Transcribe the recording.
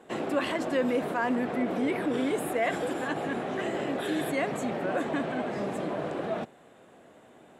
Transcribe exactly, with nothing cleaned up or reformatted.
Tourage de mes fans, le public, oui, certes. Si, si, un petit peu.